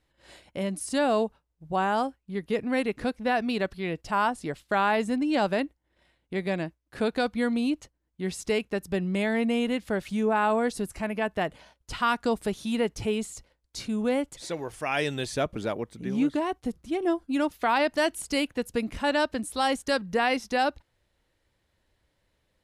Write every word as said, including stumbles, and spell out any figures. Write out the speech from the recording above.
And so while you're getting ready to cook that meat up, you're going to toss your fries in the oven. You're going to cook up your meat, your steak that's been marinated for a few hours. So it's kind of got that taco fajita taste to it. So we're frying this up. Is that what the deal you is? You got the, you know, you know, fry up that steak that's been cut up and sliced up, diced up.